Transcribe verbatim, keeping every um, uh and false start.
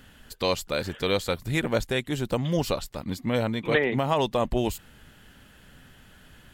tosta, ja sitten oli jossain, että hirveästi ei kysytä musasta, niin sitten me ihan niin kuin, niin. me halutaan puhua